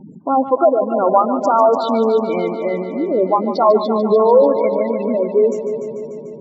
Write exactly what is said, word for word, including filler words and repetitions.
Well, I forgot that, you know, Wang Zhaojun and, and you know, Wang Zhaojun Road, and then we have this